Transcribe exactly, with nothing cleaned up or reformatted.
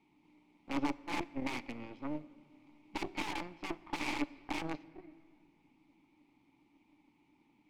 as a fight mechanism depends, of course, on the